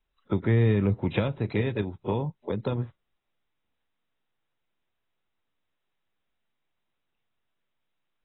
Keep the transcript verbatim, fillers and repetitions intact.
¿Tú qué lo escuchaste? ¿Qué? ¿Te gustó? Cuéntame.